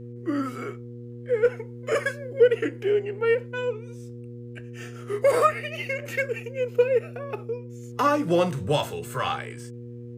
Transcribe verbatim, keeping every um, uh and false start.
What are you doing in my house? What are you doing in my house? I want waffle fries.